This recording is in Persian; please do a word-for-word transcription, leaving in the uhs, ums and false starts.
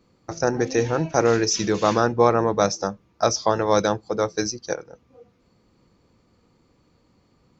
رفتن به تهران فرا رسید و من بارم رو بستم. از خانواده‌ام خداحافظی کردم.